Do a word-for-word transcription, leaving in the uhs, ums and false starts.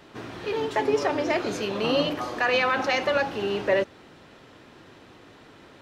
Ini tadi suami saya di sini, karyawan saya itu lagi beres